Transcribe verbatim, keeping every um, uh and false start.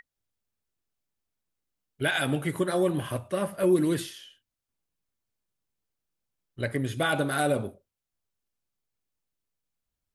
لا، ممكن يكون اول ما حطها في اول وش، لكن مش بعد ما قلبه.